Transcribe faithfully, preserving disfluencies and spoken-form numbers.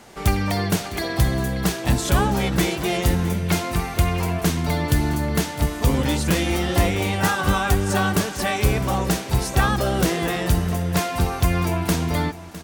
And so we begin. Foolishly laying our hearts on the table, stumbling in.